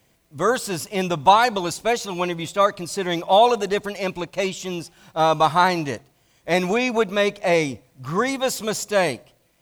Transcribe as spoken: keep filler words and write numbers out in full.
verses in the Bible, especially whenever you start considering all of the different implications uh, behind it. And we would make a grievous mistake